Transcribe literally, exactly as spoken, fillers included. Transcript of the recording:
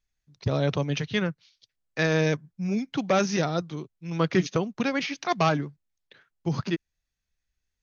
que ela é atualmente aqui, né? É muito baseado numa questão puramente de trabalho. Porque